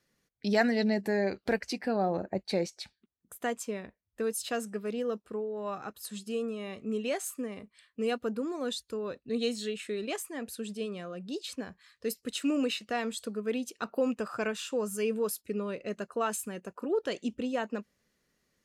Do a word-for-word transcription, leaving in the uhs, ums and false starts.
Я, наверное, это практиковала отчасти. Кстати, ты вот сейчас говорила про обсуждения нелестные, но я подумала, что ну, есть же еще и лестное обсуждение, логично. То есть почему мы считаем, что говорить о ком-то хорошо за его спиной — это классно, это круто и приятно